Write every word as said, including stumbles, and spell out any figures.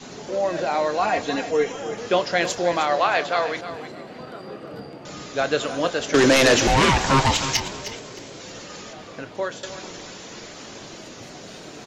forms our lives. And if we don't transform our lives, how are we? God doesn't want us to remain as we are. And of course,